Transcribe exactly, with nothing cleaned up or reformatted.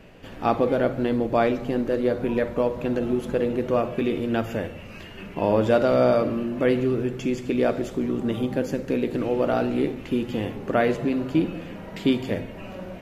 आप अगर अपने मोबाइल के अंदर या फिर लैपटॉप के अंदर यूज़ करेंगे तो आपके लिए इनफ है, और ज़्यादा बड़ी जो चीज़ के लिए आप इसको यूज़ नहीं कर सकते, लेकिन ओवरऑल ये ठीक है, प्राइस भी इनकी ठीक है।